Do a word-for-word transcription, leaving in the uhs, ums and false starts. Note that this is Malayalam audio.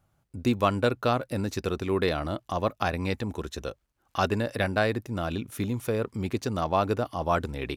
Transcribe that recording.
ദി വണ്ടർ കാർ എന്ന ചിത്രത്തിലൂടെയാണ് അവർ അരങ്ങേറ്റം കുറിച്ചത്, അതിന് രണ്ടായിരത്തി നാലിൽ ഫിലിംഫെയർ മികച്ച നവാഗത അവാർഡ് നേടി.